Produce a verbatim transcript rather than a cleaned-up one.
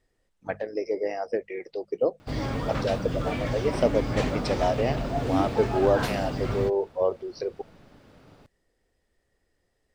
Mutton लेके गए यहाँ से डेढ़ दो किलो। अब जाके बनाने लगे, सब अपनी अपनी चला रहे हैं। वहाँ पे बुआ के यहाँ से जो और दूसरे